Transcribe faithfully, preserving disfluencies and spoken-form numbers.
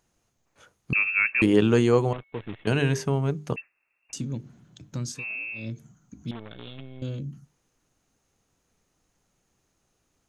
Y él lo llevó como exposición en ese momento. Sí, po. Entonces, eh, igual